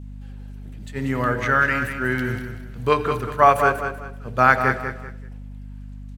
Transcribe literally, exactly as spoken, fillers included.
We continue our journey through the book of the prophet Habakkuk.